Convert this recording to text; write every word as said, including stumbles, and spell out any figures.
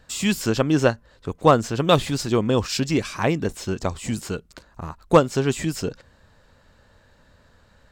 虚词什么意思？就冠词。什么叫虚词？就是没有实际含义的词叫虚词啊。冠词是虚词。